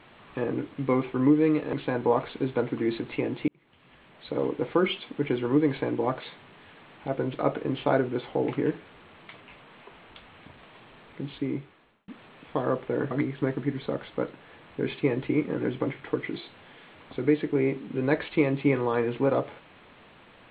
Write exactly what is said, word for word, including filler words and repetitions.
and both removing and sandblocks is done through the use of T N T. So the first, which is removing sandblocks, happens up inside of this hole here. You can see far up there, my computer sucks, but there's T N T and there's a bunch of torches. So basically, the next T N T in line is lit up